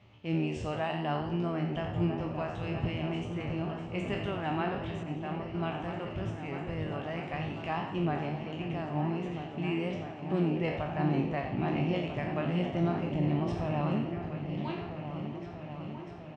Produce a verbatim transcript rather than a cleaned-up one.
Emisora La U noventa punto cuatro F M Estéreo. Este programa lo presentamos Marta López, que es veedora de Cajicá, y María Angélica Gómez, líder departamental. María Angélica, ¿cuál es el tema que tenemos para hoy?